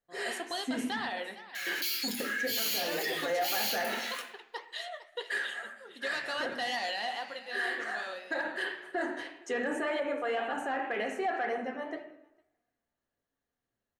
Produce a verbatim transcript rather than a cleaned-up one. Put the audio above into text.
Eso puede sí. pasar. Yo no sabía que podía pasar. Yo me acabo de enterar, ¿eh? He aprendido algo nuevo. Yo no sabía que podía pasar, pero sí, aparentemente